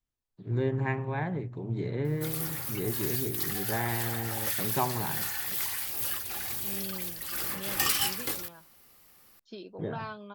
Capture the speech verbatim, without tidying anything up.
Lên hăng quá thì cũng dễ dễ dễ bị người ta tấn công lại. Ừ, nghe cũng thú vị nhỉ. Chị cũng Dạ. đang